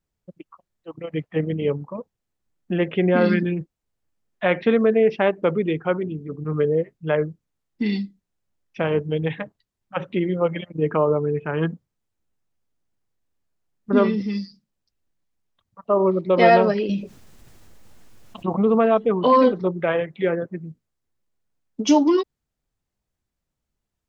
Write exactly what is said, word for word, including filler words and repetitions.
तुम लोग देखते भी नहीं हमको। लेकिन यार हम्म। मैंने एक्चुअली मैंने शायद कभी देखा भी नहीं जुगनू मैंने लाइव। हम्म। शायद मैंने बस टीवी वगैरह में देखा होगा मैंने शायद। हम्म। मतलब हम्म। पता वो मतलब है यार ना। वही। जुगनू तुम्हारे यहाँ पे होती थी और मतलब डायरेक्टली आ जाती थी। जुगनू